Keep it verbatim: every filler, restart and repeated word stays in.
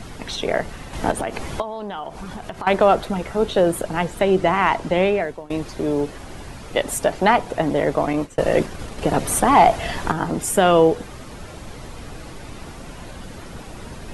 next year. And I was like, oh no, if I go up to my coaches and I say that, they are going to get stiff-necked and they're going to get upset. Um, so